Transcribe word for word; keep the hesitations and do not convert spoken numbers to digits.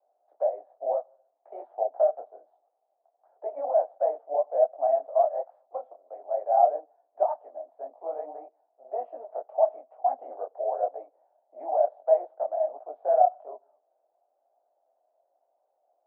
space for peaceful purposes. The U S space warfare plans are explicitly laid out in documents, including the Vision for twenty twenty report of the U S Space Command, which was set up to